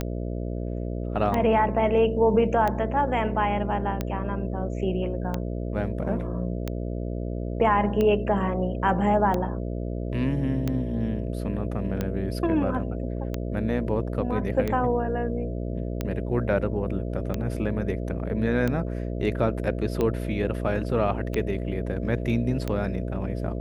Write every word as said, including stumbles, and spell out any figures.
आराम। अरे यार पहले एक वो भी तो आता था वैम्पायर वाला, क्या नाम था उस सीरियल का? वैम्पायर, प्यार की एक कहानी, अभय वाला। हम्म हम्म हम्म, सुना था मैंने भी इसके बारे में। मैंने बहुत कम ही देखा था वो वाला भी। मेरे को डर बहुत लगता था ना, इसलिए मैं देखता हूँ। मैंने ना एक आध एपिसोड फियर फाइल्स और आहट के देख लिए थे। मैं तीन दिन सोया नहीं था भाई साहब।